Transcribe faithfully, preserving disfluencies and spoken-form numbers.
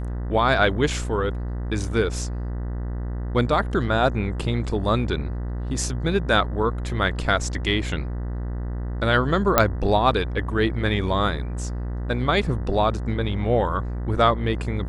Why I wish for it is this. When Doctor Madden came to London, he submitted that work to my castigation, and I remember I blotted a great many lines, and might have blotted many more without making a